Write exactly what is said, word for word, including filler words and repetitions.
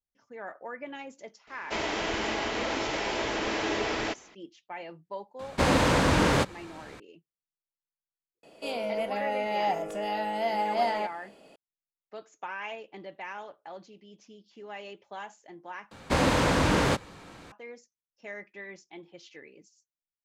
clear, organized attack speech by a vocal minority. And what are they doing? You know what they are? Books by and about L G B T Q I A plus and Black authors, characters, and histories.